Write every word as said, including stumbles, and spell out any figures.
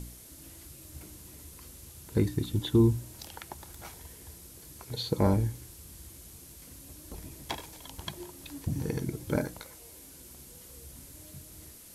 PlayStation two on the side and the back.